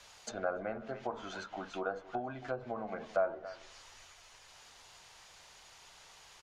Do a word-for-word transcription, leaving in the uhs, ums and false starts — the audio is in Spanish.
internacionalmente por sus esculturas públicas monumentales.